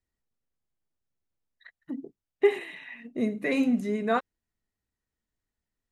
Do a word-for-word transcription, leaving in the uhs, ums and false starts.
Entendi.